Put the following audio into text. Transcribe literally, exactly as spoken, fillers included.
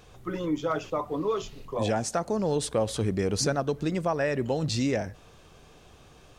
Plínio já está conosco, Cláudio? Já está conosco, Elcio Ribeiro. Senador Plínio Valério, bom dia.